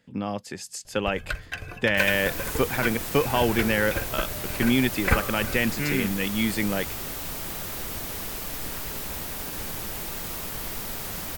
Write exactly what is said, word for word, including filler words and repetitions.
artists to like their foot having a foothold in their uh, community. It's like an identity, mm. and they're using like